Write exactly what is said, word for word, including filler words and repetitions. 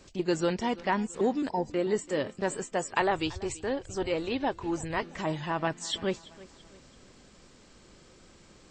Die Gesundheit ganz oben auf der Liste, das ist das Allerwichtigste, so der Leverkusener Kai Havertz spricht.